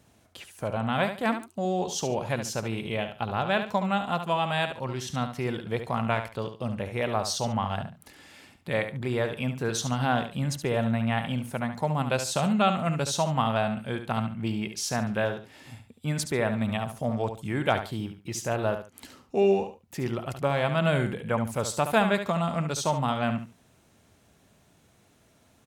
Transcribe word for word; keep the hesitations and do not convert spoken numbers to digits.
för denna vecka, och så hälsar vi er alla välkomna att vara med och lyssna till veckoandakter under hela sommaren. Det blir inte såna här inspelningar inför den kommande söndagen under sommaren, utan vi sänder inspelningar från vårt ljudarkiv istället. Och till att börja med nu, de första fem veckorna under sommaren